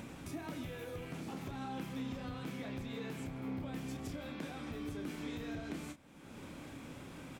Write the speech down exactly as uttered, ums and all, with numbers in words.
tell you about the young ideas, but you turn them into fears.